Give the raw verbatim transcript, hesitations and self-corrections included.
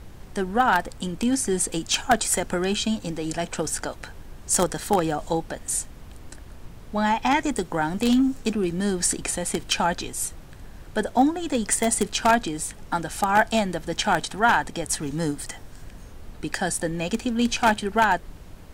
The rod induces a charge separation in the electroscope, so the foil opens. When I added the grounding, it removes excessive charges, but only the excessive charges on the far end of the charged rod gets removed. Because the negatively charged rod